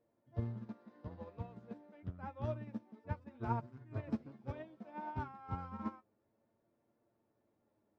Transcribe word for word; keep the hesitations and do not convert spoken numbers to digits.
Todos los espectadores se hacen las tres cincuenta.